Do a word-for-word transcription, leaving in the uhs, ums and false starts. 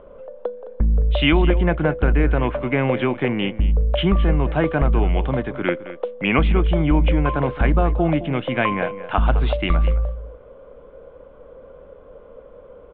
使用できなくなったデータの復元を条件に金銭の対価などを求めてくる身代金要求型のサイバー攻撃の被害が多発しています。